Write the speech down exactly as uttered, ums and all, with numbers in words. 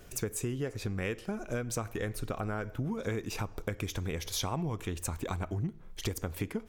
Zwei zehnjährige Mädchen, ähm, sagt die eine zu der Anna, du, äh, ich hab äh, gestern mein erstes Schamhaar gekriegt, sagt die Anna, und? Steht's beim Ficken?